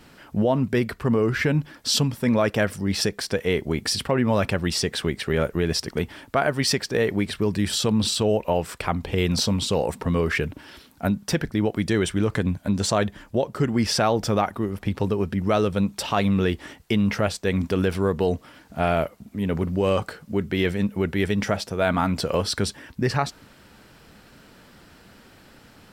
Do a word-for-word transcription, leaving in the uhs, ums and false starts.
one big promotion, something like every six to eight weeks. It's probably more like every six weeks, real, realistically. But every six to eight weeks, we'll do some sort of campaign, some sort of promotion. And typically what we do is we look and, and decide what could we sell to that group of people that would be relevant, timely, interesting, deliverable, uh, you know, would work, would be of in, would be of interest to them and to us, because this has